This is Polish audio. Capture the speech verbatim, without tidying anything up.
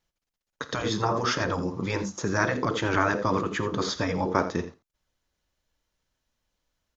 Ktoś znowu szedł, więc Cezary ociężale powrócił do swej łopaty.